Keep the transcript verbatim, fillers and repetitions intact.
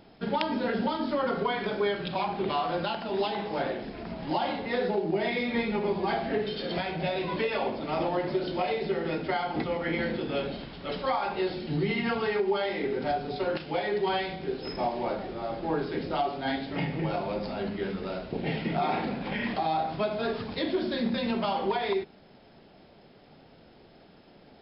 There's one, there's one sort of wave that we haven't talked about, and that's a light wave. Light is a waving of electric and magnetic fields. In other words, this laser that travels over here to the, the front is really a wave. It has a certain wavelength. It's about, what, uh, four to six thousand angstroms? Well, let's not even get into that. Uh, uh, but the interesting thing about waves